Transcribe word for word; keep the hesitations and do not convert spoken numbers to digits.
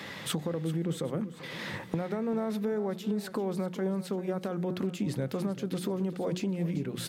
suchoroby wirusowe, nadano nazwę łacińską oznaczającą jad albo truciznę, to znaczy dosłownie po łacinie wirus.